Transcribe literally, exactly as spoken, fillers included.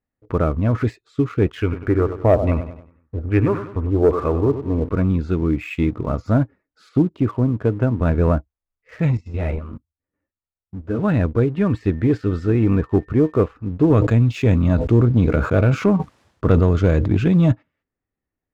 поравнявшись с ушедшим вперед парнем. Взглянув в его холодные пронизывающие глаза, Су тихонько добавила: «Хозяин, давай обойдемся без взаимных упреков до окончания турнира, хорошо?» Продолжая движение,